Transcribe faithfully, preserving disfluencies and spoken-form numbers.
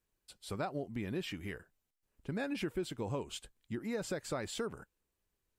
so that won't be an issue here. To manage your physical host, your E S X i server,